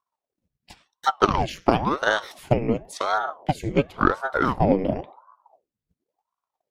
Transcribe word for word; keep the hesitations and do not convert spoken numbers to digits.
Ich spanne echt von Luzern bis über Holland.